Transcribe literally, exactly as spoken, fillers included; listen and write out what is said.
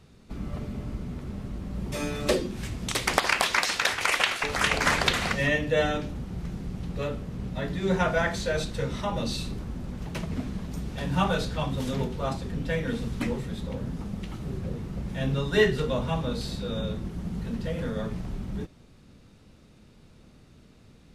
And uh, but I do have access to hummus. And hummus comes in little plastic containers at the grocery store. And the lids of a hummus uh, container are